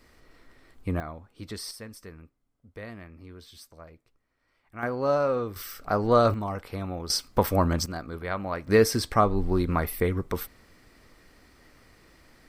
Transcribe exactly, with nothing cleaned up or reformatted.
you know, he just sensed it in Ben, and he was just like, and I love, I love Mark Hamill's performance in that movie. I'm like, this is probably my favorite performance